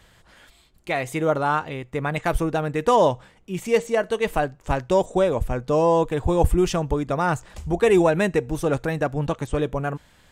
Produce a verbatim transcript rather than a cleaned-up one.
que a decir verdad eh, te maneja absolutamente todo. Y sí es cierto que fal faltó juego, faltó que el juego fluya un poquito más. Booker igualmente puso los treinta puntos que suele poner